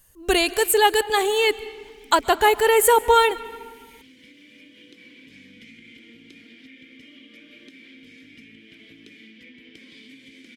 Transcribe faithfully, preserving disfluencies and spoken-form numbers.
ब्रेकच लागत नाहीयेत. आता काय करायचं आपण?